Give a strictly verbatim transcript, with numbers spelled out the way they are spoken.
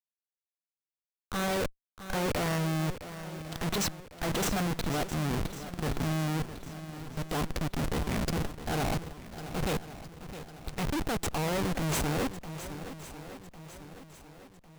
I, I, um, I just, I just wanted to let you know that we don't take you for granted at all. Okay, I think that's all we can say.